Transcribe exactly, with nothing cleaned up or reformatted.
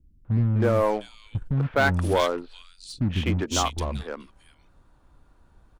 No, the fact was, she did not love him.